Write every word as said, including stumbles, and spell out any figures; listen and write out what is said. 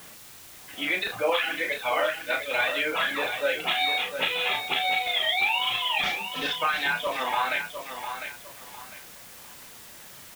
You can just go into your guitar, that's what I do, and just like, just, like, just find natural harmonics.